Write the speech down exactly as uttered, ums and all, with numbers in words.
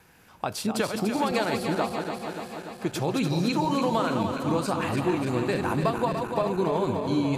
아, 진짜 궁금한 게 하나 있습니다. 그 저도 이론으로만 들어서 알고 있는 건데, 난방과 북방구는 이